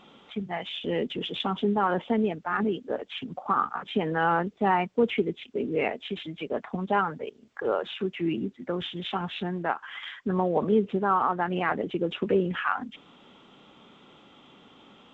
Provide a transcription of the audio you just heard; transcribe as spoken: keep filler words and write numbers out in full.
现在是就是上升到了三点八的一个情况，而且呢，在过去的几个月，其实这个通胀的一个数据一直都是上升的。那么我们也知道，澳大利亚的这个储备银行